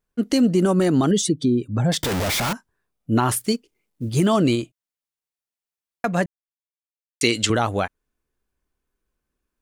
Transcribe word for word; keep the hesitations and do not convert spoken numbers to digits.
अंतिम दिनों में मनुष्य की भ्रष्ट दशा, नास्तिक, घिनौनी से जुड़ा हुआ है।